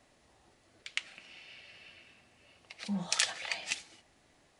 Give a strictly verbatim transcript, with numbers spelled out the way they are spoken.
Oh, lovely.